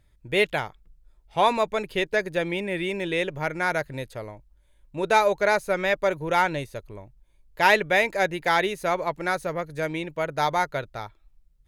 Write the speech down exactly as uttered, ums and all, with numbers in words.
बेटा, हम अपन खेतक जमीन ऋण लेल भरना रखने छलहुँ मुदा ओकरा समय पर घुरा नहि सकलहुँ। काल्हि बैंक अधिकारीसभ अपना सभक जमीन पर दावा करताह।